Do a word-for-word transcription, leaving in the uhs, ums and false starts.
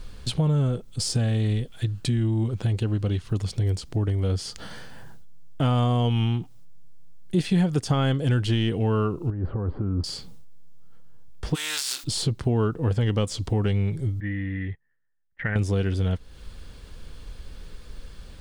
I just want to say I do thank everybody for listening and supporting this. Um, if you have the time, energy, or resources, please support or think about supporting the translators and